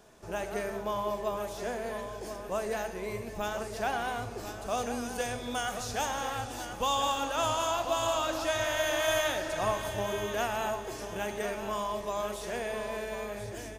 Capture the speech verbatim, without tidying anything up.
رگ ما باشه باید این پرچم تا روز محشر بالا باشه، تا خوندم رگ ما باشه